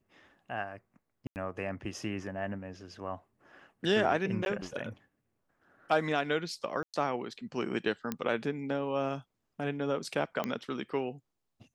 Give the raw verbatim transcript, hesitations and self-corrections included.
uh, you know, the N P Cs and enemies as well. Yeah, really I didn't notice that. I mean, I noticed the art style was completely different, but I didn't know. Uh, I didn't know that was Capcom. That's really cool.